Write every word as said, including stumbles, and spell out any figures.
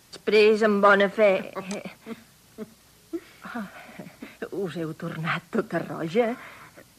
Després, amb bona fe... Us heu tornat tota roja?